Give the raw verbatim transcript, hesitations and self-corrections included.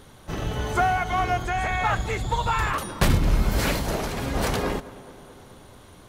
Feu à volonté! C'est parti, je bombarde!